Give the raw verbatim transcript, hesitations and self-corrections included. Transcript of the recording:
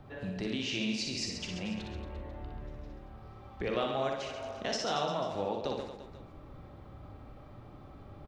inteligência e sentimento. Pela morte, essa alma volta ao